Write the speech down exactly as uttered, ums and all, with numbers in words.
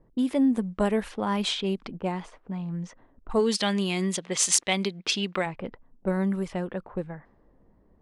Even the butterfly-shaped gas flames posed on the ends of the suspended T-bracket burned without a quiver.